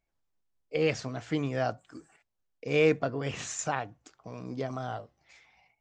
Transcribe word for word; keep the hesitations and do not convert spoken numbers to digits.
Es una afinidad. Epa, co exacto, con un llamado.